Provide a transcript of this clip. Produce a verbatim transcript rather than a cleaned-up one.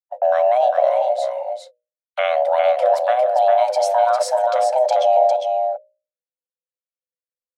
My maid knows. And when it comes back, we notice the last of the desk. Did you? Did you?